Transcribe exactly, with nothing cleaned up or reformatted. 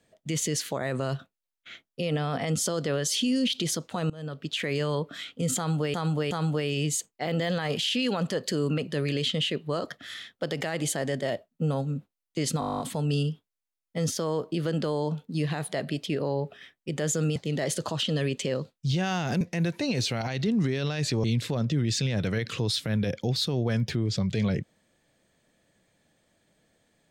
this is forever. You know, and so there was huge disappointment or betrayal in some way, some way, some ways. And then like she wanted to make the relationship work, but the guy decided that no, this is not for me. And so even though you have that B T O, it doesn't mean that it's the cautionary tale. Yeah. And, and the thing is, right, I didn't realize it was painful until recently. I had a very close friend that also went through something like